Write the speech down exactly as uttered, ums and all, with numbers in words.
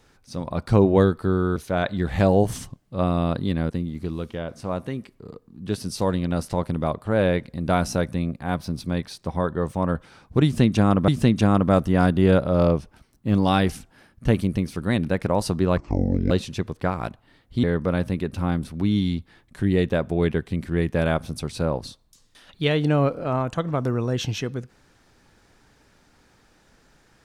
some a coworker, fat, your health, uh, you know, thing you could look at. So I think just in starting and us talking about Craig and dissecting absence makes the heart grow fonder. What do you think, John? About what do you think, John, about the idea of in life taking things for granted? That could also be like a relationship with God here, but I think at times we create that void or can create that absence ourselves. Yeah, you know, uh, talking about the relationship with